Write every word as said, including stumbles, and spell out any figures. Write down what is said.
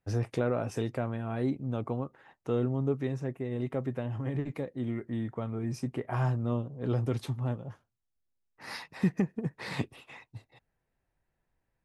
Entonces, claro, hace el cameo ahí, no como todo el mundo piensa que es el Capitán América y, y cuando dice que, ah, no, es la Antorcha Humana.